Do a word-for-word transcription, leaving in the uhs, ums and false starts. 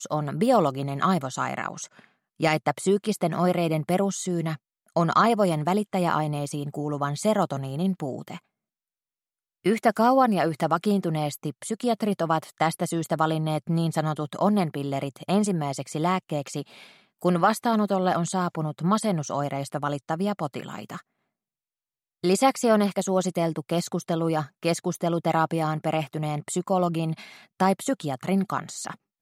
on biologinen aivosairaus ja että psyykkisten oireiden perussyynä on aivojen välittäjäaineisiin kuuluvan serotoniinin puute. Yhtä kauan ja yhtä vakiintuneesti psykiatrit ovat tästä syystä valinneet niin sanotut onnenpillerit ensimmäiseksi lääkkeeksi, kun vastaanotolle on saapunut masennusoireista valittavia potilaita. Lisäksi on ehkä suositeltu keskusteluja keskusteluterapiaan perehtyneen psykologin tai psykiatrin kanssa.